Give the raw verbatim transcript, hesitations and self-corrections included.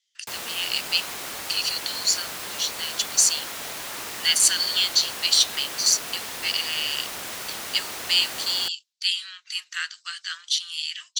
Que também é bem o que que eu tô usando hoje, né, tipo assim, nessa linha de investimentos, eu, eh, eu meio que tenho tentado guardar um dinheiro